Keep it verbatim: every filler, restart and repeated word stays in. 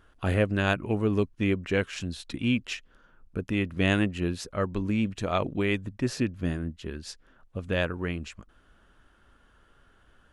I have not overlooked the objections to each, but the advantages are believed to outweigh the disadvantages of that arrangement.